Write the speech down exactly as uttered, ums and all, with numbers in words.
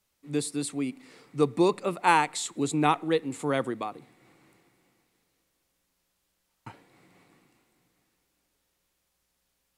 this this week. The book of Acts was not written for everybody.